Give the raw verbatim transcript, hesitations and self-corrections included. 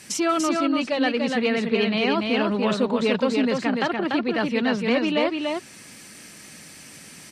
Nos indica en la divisoria del Pirineo, cielo nuboso cubierto sin descartar precipitaciones débiles.